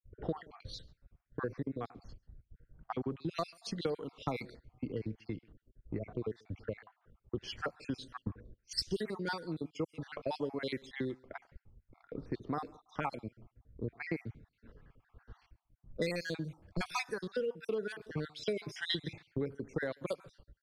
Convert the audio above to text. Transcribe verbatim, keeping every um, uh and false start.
pointless for a few months. I would love to go and hike the A T, the Appalachian Trail, which stretches from Springer Mountain in Georgia all the way to, let's see, it's Mount Cotton in Maine. And I hiked a little bit of it, and I'm so intrigued with the trail. But